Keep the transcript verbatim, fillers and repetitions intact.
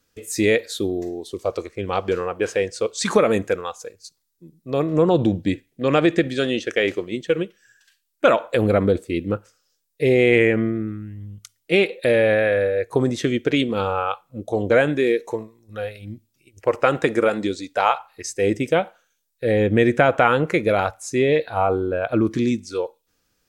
su, sul fatto che il film abbia o non abbia senso. Sicuramente non ha senso, non, non ho dubbi, non avete bisogno di cercare di convincermi, però è un gran bel film. E, e eh, come dicevi prima, con grande con una importante grandiosità estetica, eh, meritata anche grazie al, all'utilizzo